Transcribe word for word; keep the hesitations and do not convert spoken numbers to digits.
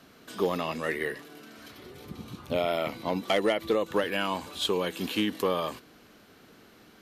going on right here. Uh, I'm, I wrapped it up right now so I can keep uh,